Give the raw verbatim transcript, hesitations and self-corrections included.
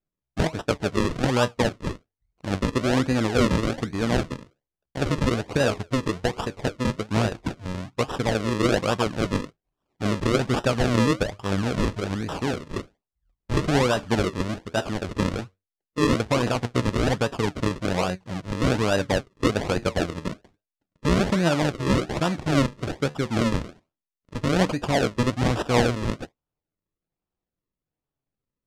Questa cosa non l'ho fatto, non ho fatto anything in the way, but I could, you know, I think we're going to crash, I think the books are cut into at night, books are all the way, I don't know, and the world just got on the new book, I know it's going to be short, but before that video, but that's another thing, the funny is, I think the more better people like, and whenever I about the sake of all of it. The other thing I want to do, sometimes perspective memory, if you want to call it, give it more so,